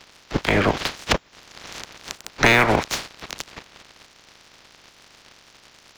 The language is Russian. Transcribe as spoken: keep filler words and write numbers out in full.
Бейрут. Бейрут.